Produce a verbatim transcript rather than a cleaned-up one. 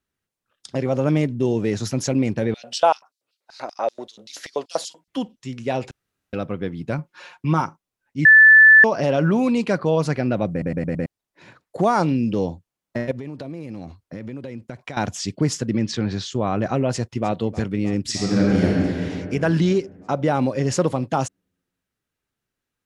è arrivata da me, dove sostanzialmente aveva già avuto difficoltà su tutti gli altri della propria vita, ma il era l'unica cosa che andava bene. Quando è venuta meno, è venuta a intaccarsi questa dimensione sessuale, allora si è attivato per venire in psicoterapia, e da lì abbiamo, ed è stato fantastico,